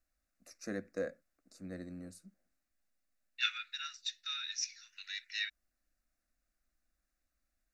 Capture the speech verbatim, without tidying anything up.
Türkçe rapte kimleri dinliyorsun? Ya ben birazcık daha eski kafadayım diye.